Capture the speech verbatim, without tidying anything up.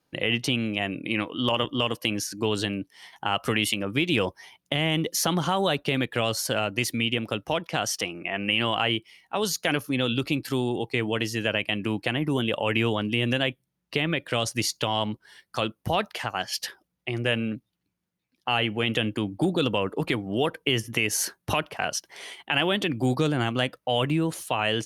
editing, and you know, a lot of lot of things goes in uh, producing a video. And somehow I came across uh, this medium called podcasting, and you know, I I was kind of you know looking through, okay, what is it that I can do? Can I do only audio only? And then I came across this term called podcast, and then I went into Google about, okay, what is this podcast? And I went and Google, and I'm like, audio files